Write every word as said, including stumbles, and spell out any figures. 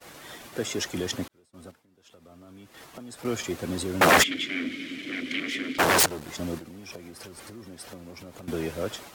Te ścieżki leśne, które są zamknięte szlabanami, tam jest prościej, tam jest jeden zrobić na Modroniszach, jest z różnych stron można tam dojechać.